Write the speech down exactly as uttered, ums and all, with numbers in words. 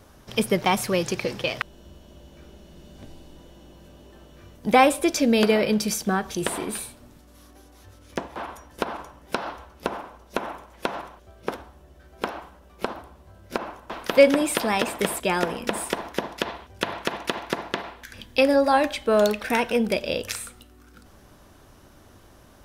is the best way to cook it. Dice the tomato into small pieces. Thinly slice the scallions. In a large bowl, crack in the eggs.